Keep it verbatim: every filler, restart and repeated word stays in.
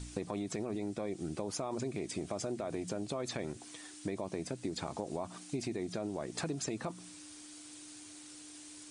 尼泊爾正喺度應對唔到三個星期前發生大地震災情。美國地質調查局話，呢次地震為七點四級。